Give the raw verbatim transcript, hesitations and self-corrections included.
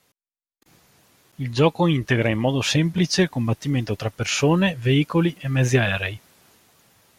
Il gioco integra in modo semplice il combattimento tra persone, veicoli e mezzi aerei.